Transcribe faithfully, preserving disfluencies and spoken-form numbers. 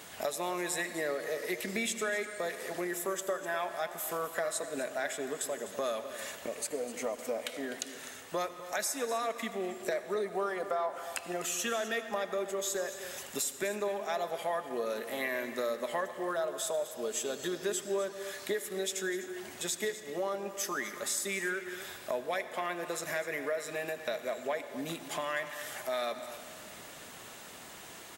As long as it, you know, it, it can be straight, but when you're first starting out, I prefer kind of something that actually looks like a bow. Well, let's go ahead and drop that here. But I see a lot of people that really worry about, you know, should I make my bow drill set the spindle out of a hardwood and uh, the hearthboard out of a softwood? Should I do this wood, get from this tree, just get one tree, a cedar, a white pine that doesn't have any resin in it, that, that white neat pine. Uh,